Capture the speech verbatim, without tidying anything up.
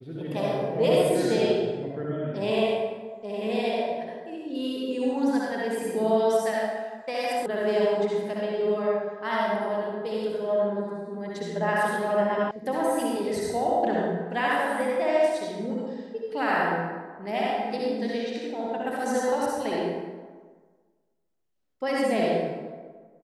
Eu quero desse jeito. É, é, e, e usa para ver se gosta, testa para ver onde fica melhor. Ah, uma hora no peito, outra hora no, no antebraço, outra hora na... Então, assim, eles compram para fazer teste. E claro, né, tem muita gente que compra para fazer o cosplay. Pois bem,